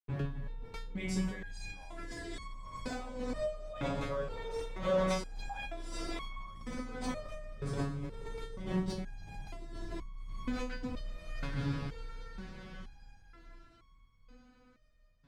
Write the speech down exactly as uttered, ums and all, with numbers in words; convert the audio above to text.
makes it very